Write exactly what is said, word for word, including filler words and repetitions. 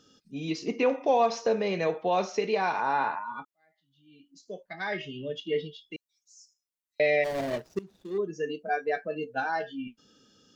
Isso. E tem o pós também, né? O pós seria a, a parte de estocagem, onde a gente tem é, sensores ali para ver a qualidade